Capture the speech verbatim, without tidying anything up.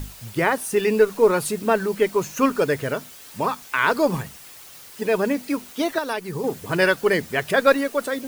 Gas सिलिन्डरको रसिदमा लुकेको शुल्क देखेर म आगो भएँ, किनभने त्यो केका लागि हो भनेर कुनै व्याख्या गरिएको छैन।